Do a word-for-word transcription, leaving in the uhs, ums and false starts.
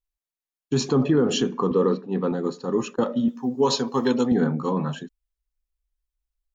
"Przystąpiłem szybko do rozgniewanego staruszka i półgłosem powiadomiłem go o naszych